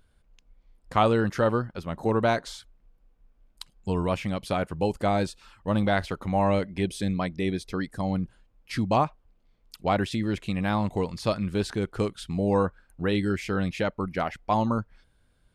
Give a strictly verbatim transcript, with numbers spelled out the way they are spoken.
Kyler and Trevor as my quarterbacks. A little rushing upside for both guys. Running backs are Kamara, Gibson, Mike Davis, Tariq Cohen, Chuba. Wide receivers, Keenan Allen, Cortland Sutton, Visca, Cooks, Moore, Rager, Sterling Shepard, Josh Palmer.